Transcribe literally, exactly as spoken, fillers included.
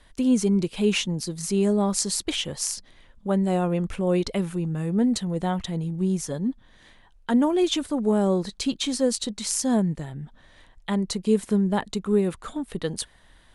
These indications of zeal are suspicious when they are employed every moment and without any reason. A knowledge of the world teaches us to discern them and to give them that degree of confidence